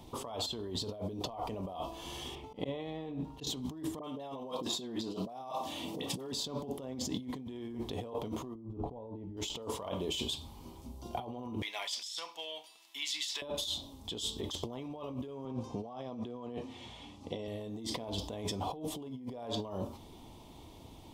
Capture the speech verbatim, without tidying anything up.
Fry series that I've been talking about. And just a brief rundown on what this series is about. It's very simple things that you can do to help improve the quality of your stir-fry dishes. I want them to be nice and simple, easy steps. Just explain what I'm doing, why I'm doing it, and these kinds of things. And hopefully you guys learn.